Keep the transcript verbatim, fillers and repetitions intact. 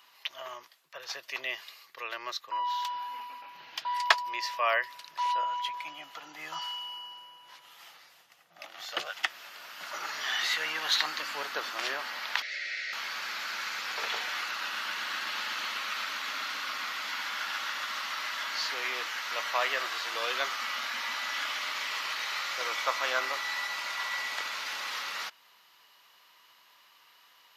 Um, parece tiene problemas con los misfire. Está chiquillo prendido. Vamos a ver. Se oye bastante fuerte el sonido. Se oye la falla, no sé si lo oigan, pero está fallando.